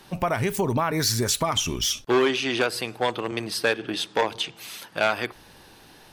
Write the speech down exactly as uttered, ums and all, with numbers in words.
para reformar esses espaços. Hoje já se encontra no Ministério do Esporte a